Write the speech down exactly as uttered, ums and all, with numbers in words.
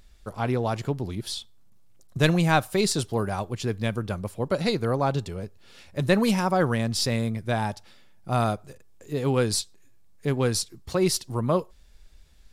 or ideological beliefs. Then we have faces blurred out, which they've never done before, but hey, they're allowed to do it. And then we have Iran saying that uh, it was it was placed remote.